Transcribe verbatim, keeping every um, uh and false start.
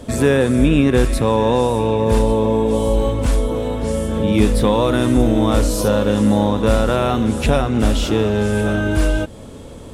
زمیر تا یه تار مو از سر مادرم کم نشه.